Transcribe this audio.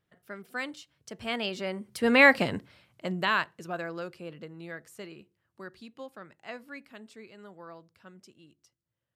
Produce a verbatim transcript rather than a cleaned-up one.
From French to Pan-Asian to American. And that is why they're located in New York City, where people from every country in the world come to eat.